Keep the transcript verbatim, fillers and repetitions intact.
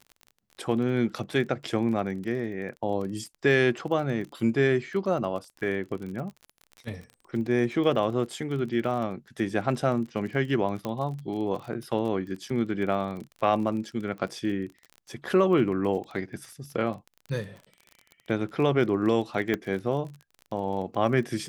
저는 갑자기 딱 기억나는 게 어 이십 대 초반에 군대 휴가 나왔을 때거든요. 네. 군대 휴가 나와서 친구들이랑 그때 이제 한참 좀 혈기왕성하고 해서 이제 친구들이랑 마음 맞는 친구들이랑 같이 이제 클럽을 놀러 가게 됐었어요. 네. 그래서 클럽에 놀러 가게 돼서 어 마음에 드시